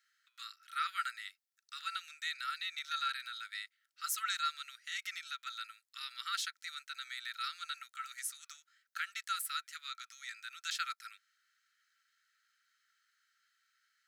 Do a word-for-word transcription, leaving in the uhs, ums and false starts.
ಅಬ್ಬಾ ರಾವಣನೇ, ಅವನ ಮುಂದೆ ನಾನೇ ನಿಲ್ಲಲಾರೆನಲ್ಲವೇ? ಹಸುಳೆ ರಾಮನು ಹೇಗೆ ನಿಲ್ಲಬಲ್ಲನು? ಆ ಮಹಾಶಕ್ತಿವಂತನ ಮೇಲೆ ರಾಮನನ್ನು ಕಳುಹಿಸುವುದು ಖಂಡಿತ ಸಾಧ್ಯವಾಗದು ಎಂದನು ದಶರಥನು.